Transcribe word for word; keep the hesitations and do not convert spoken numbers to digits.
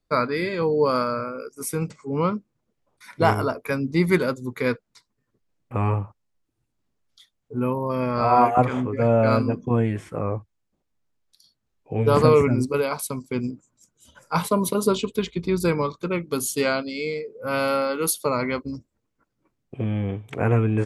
عليه هو ذا سنت اوف وومن. لا مم. لا، كان ديفل ادفوكات، اه اللي هو اه كان عارفه ده. بيحكي ده عن. كويس اه. ده يعتبر ومسلسل. بالنسبة لي أحسن فيلم. أحسن مسلسل شفتش كتير زي ما قلت لك، بس يعني إيه، آه لوسيفر عجبني. مم. انا بالنسبه